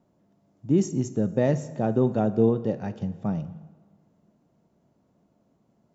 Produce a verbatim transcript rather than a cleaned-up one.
this is the best Gado Gado that I can find